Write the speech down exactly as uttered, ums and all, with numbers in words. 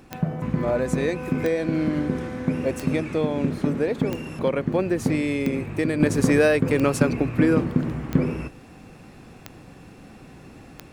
Me parece bien que estén exigiendo sus derechos. Corresponde si tienen necesidades que no se han cumplido.